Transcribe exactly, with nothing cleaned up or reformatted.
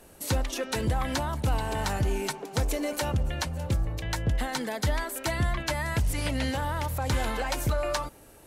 Sweat dripping down my body, wetting it up, and I just can't get enough of you. Lights slow.